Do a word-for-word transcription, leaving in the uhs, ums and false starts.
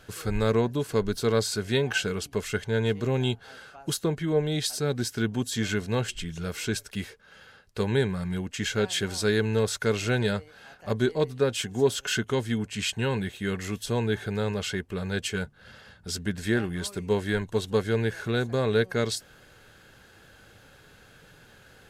narodów, aby coraz większe rozpowszechnianie broni ustąpiło miejsca dystrybucji żywności dla wszystkich. To my mamy uciszać wzajemne oskarżenia, aby oddać głos krzykowi uciśnionych i odrzuconych na naszej planecie. Zbyt wielu jest bowiem pozbawionych chleba, lekarstw,